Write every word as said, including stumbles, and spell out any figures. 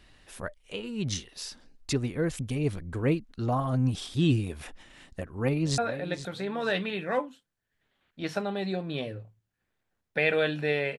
for ages, till the earth gave a great long heave that raised... El exorcismo de Emily Rose, y esa no me dio miedo. Pero el de